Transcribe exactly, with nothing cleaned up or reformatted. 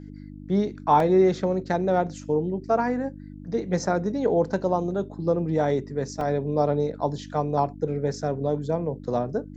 Bir aile yaşamanın kendine verdiği sorumluluklar ayrı. Bir de mesela dedin ya ortak alanlara kullanım riayeti vesaire bunlar hani alışkanlığı arttırır vesaire bunlar güzel noktalardı.